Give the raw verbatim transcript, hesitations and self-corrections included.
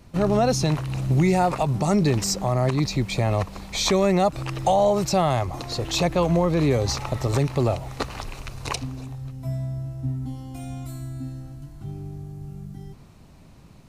Herbal medicine, we have abundance on our YouTube channel, showing up all the time. So check out more videos at the link below.